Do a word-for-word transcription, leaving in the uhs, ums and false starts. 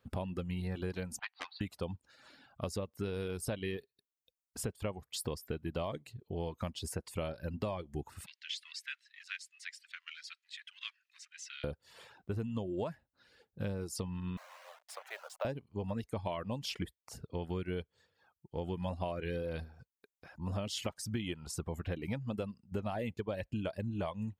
pandemi eller en sykdom. Altså at uh, særlig sett fra vårt ståsted i dag, og kanskje sett fra en dagbokforfatters ståsted i seksten sekstifem eller sytten tjueto, da. Altså disse, dette nået uh, som, som finnes der, hvor man ikke har noen slutt, og hvor, og hvor man har uh, man har en slags begynnelse på fortellingen, men den, den er egentlig bare et, en lang